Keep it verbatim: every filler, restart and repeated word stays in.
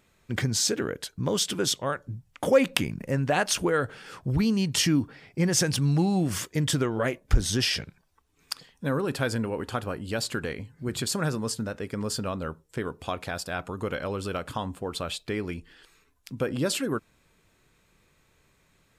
and consider it. Most of us aren't quaking, and that's where we need to, in a sense, move into the right position. And it really ties into what we talked about yesterday, which if someone hasn't listened to that, they can listen to on their favorite podcast app or go to ellerslie.com forward slash daily. But yesterday we're